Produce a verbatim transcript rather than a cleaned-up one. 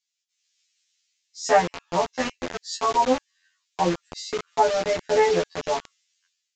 Sy hat oantekenigen samle om in ferzik foar in referindum te dwaan.